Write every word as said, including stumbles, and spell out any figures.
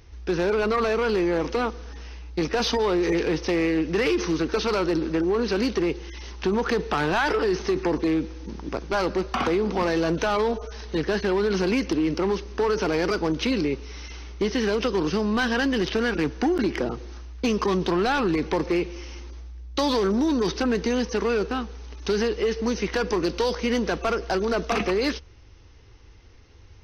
pese a haber ganado la guerra de la libertad. El caso eh, este, Dreyfus, el caso la, del, del vuelo de Salitre, tuvimos que pagar, este, porque, claro, pues pedimos por adelantado el caso del vuelo de Salitre y entramos pobres a la guerra con Chile. Y este es el acto de corrupción más grande de la historia de la República, incontrolable, porque todo el mundo está metido en este rollo acá. Entonces es muy fiscal porque todos quieren tapar alguna parte de eso.